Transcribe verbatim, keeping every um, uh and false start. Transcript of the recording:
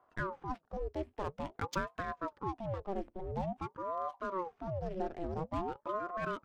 Contestate a questa facoltativa corrispondenza per il Condor Europeo.